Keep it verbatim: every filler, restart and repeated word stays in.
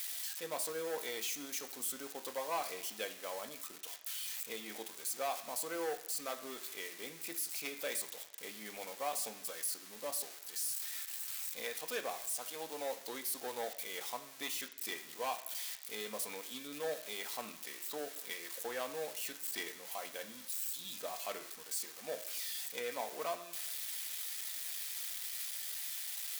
で、まあ、それを修飾する言葉が左側に来るということですが、まあ、それをつなぐ連結形態素というものが存在するのだそうです。例えば先ほどのドイツ語のハンデヒュッテには、まあ、その犬のハンデと小屋のヒュッテの間に E があるのですけれども、まあ、オラン